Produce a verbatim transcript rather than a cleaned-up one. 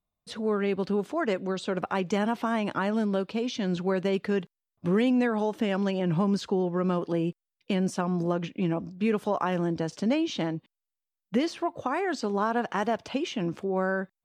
who were able to afford it were sort of identifying island locations where they could bring their whole family and homeschool remotely in some lux- you know, beautiful island destination. This requires a lot of adaptation for